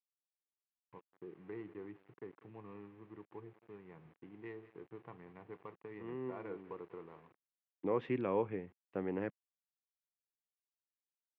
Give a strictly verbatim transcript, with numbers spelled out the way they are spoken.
Ve, ve, yo he visto que hay como unos grupos estudiantiles, eso también hace parte de bienestar, o es Mm, por otro lado. no, sí, la O G también hace